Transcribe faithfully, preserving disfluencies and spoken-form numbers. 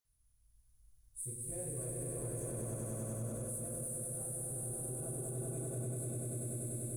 ਸਿੱਖਿਆ ਰਿਵਾਇਤੀ